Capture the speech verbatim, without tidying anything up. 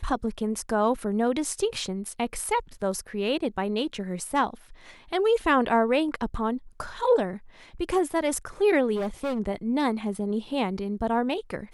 Republicans go for no distinctions except those created by nature herself, and we found our rank upon color, because that is clearly a thing that none has any hand in but our Maker,